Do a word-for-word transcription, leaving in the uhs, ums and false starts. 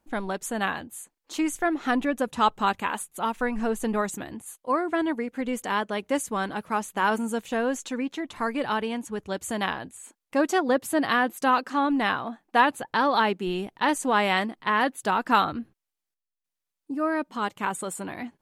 from Libsyn Ads. Choose from hundreds of top podcasts offering host endorsements, or run a reproduced ad like this one across thousands of shows to reach your target audience with Libsyn Ads. Go to libsyn ads dot com now. That's L I B S Y N ads dot com. You're a podcast listener.